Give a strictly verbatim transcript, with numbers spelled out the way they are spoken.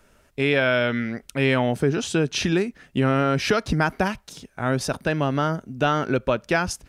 Et, euh, et on fait juste chiller. Il y a un chat qui m'attaque à un certain moment dans le podcast.